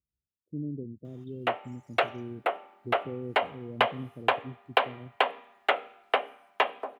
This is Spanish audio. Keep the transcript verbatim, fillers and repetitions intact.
sumo inventario, le sumo cuenta de, de todo, eh, algunas características.